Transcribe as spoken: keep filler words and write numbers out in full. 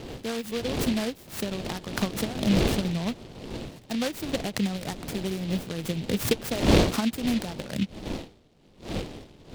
There is little to no settled agriculture in the far north, and most of the economic activity in this region is fixated on hunting and gathering.